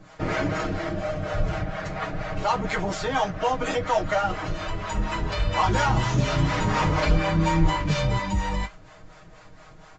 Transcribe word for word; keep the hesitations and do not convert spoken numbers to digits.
Sabe que você é um pobre recalcado. Palhaço!